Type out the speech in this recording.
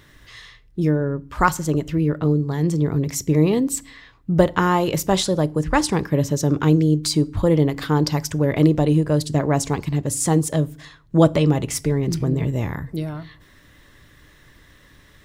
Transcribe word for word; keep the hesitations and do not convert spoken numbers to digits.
You're processing it through your own lens and your own experience. But I, especially like with restaurant criticism, I need to put it in a context where anybody who goes to that restaurant can have a sense of what they might experience mm-hmm. when they're there. Yeah.